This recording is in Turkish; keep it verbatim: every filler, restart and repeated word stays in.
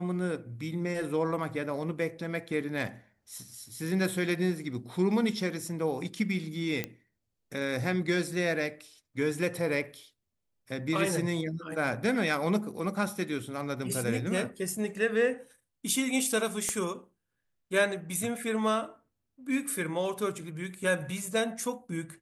anlamını bilmeye zorlamak ya da onu beklemek yerine si- sizin de söylediğiniz gibi kurumun içerisinde o iki bilgiyi e, hem gözleyerek, gözleterek e, birisinin Aynen. Aynen. yanında değil mi? Yani onu onu kastediyorsun anladığım kadarıyla değil mi? Kesinlikle, kesinlikle ve işin ilginç tarafı şu. Yani bizim firma büyük firma, orta ölçekli büyük. Yani bizden çok büyük